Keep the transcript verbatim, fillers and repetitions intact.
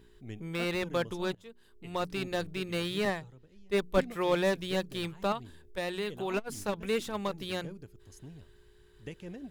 मेरे बटुए च मती नगदी नेईं ऐ ते पेट्रोलै दियां कीमतां पैह्‌लें कोला सभनें शा मतियां न।